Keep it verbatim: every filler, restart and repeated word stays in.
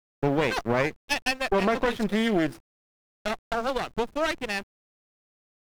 Well, wait, right? And, and, well, and my question to you is... Uh, uh, hold on. Before I can answer,